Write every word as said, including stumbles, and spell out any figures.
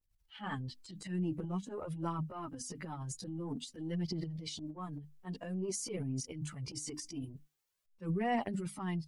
Hand to Tony Bellotto of La Barba Cigars to launch the limited edition one and only series in twenty sixteen. The rare and refined